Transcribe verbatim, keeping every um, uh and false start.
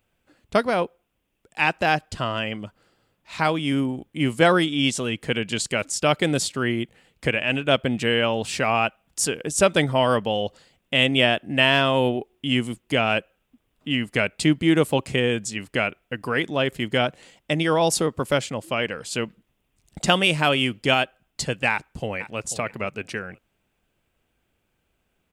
Talk about, at that time, how you you very easily could have just got stuck in the street, could have ended up in jail, shot, something horrible, and yet now you've got you've got two beautiful kids, you've got a great life, you've got, and you're also a professional fighter. So tell me how you got to that point. Let's talk about the journey.